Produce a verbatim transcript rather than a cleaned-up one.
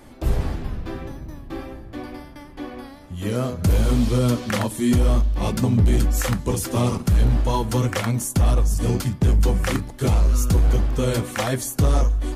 Yeah, B M W, mafia, Adam Beat, суперстар, Empower, гангстар, сделките във вип кар, стоката е five star.